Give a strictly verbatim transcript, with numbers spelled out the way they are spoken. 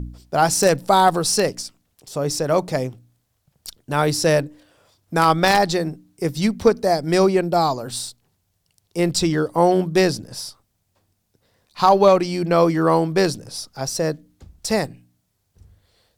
that I said five or six. So he said, okay. Now he said, now imagine if you put that million dollars into your own business. How well do you know your own business? I said ten.